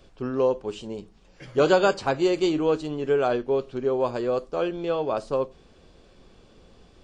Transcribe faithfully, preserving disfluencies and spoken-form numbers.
둘러보시니 여자가 자기에게 이루어진 일을 알고 두려워하여 떨며 와서